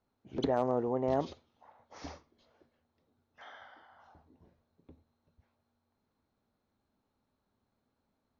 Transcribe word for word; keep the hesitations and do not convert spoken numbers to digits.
You can download a Winamp.